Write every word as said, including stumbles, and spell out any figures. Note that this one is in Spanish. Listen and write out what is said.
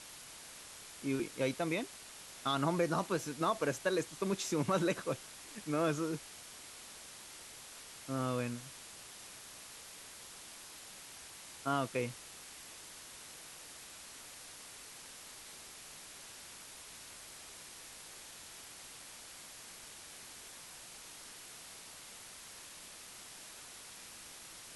¿Y, y ahí también? Ah, no, hombre, no, pues no, pero está, esto está muchísimo más lejos. No, eso. Ah, bueno. Ah, ok.